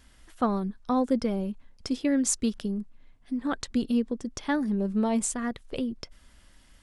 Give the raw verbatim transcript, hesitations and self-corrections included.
Fawn all the day, to hear him speaking, and not to be able to tell him of my sad fate.